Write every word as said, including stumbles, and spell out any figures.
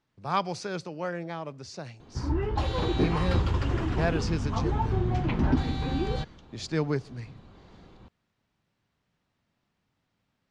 The Bible says the wearing out of the saints. Amen. That is his agenda. You're still with me?